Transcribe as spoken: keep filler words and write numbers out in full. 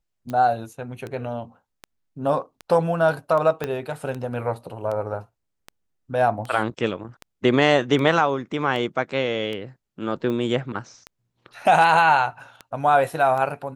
Nada, hace mucho que no, no tomo una tabla periódica frente a mi rostro, la verdad. Veamos. Tranquilo, mano. Dime, dime la última ahí para que no te humilles más. Vamos a ver si la vas a responder.